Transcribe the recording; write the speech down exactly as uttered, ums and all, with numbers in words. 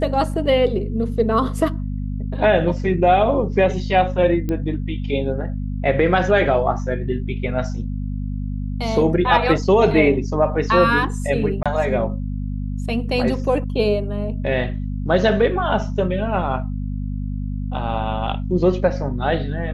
você gosta dele no final, sabe? É, no final, eu fui assistir a série de- dele pequeno, né? É bem mais legal a série dele pequeno assim. É. Sobre a Ah, eu. pessoa É. dele, sobre a pessoa Ah, dele, é muito sim, mais sim. legal. Você entende o Mas, porquê, né? é. Mas é bem massa também a, a, os outros personagens, né?